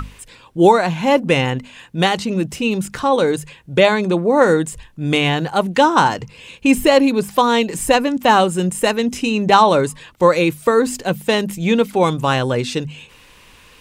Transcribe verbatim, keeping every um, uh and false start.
wore a headband matching the team's colors bearing the words, Man of God. He said he was fined seven thousand seventeen dollars for a first offense uniform violation.